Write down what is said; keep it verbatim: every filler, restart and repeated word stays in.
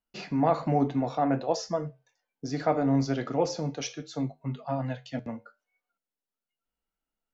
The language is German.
Mahmoud Mohammed Osman. Sie haben unsere große Unterstützung und Anerkennung.